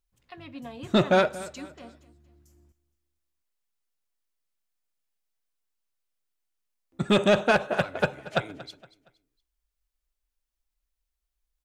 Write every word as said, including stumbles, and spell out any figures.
I may be naive, but I'm not stupid.